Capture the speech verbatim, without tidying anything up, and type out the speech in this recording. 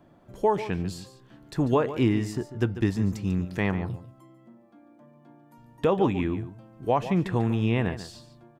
portions to what is the Byzantine family. W. Washingtonianus,